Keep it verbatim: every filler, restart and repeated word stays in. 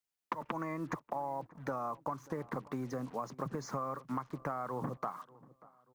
Proponent of the concept of design was Professor Makitaro Hota.